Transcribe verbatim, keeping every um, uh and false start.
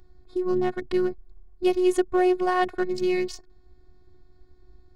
He will never do it, yet he's a brave lad for his years.